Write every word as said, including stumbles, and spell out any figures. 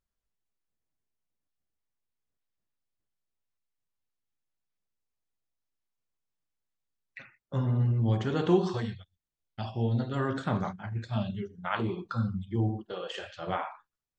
嗯，我觉得都可以吧。然后那到时候看吧，还是看就是哪里有更优的选择吧。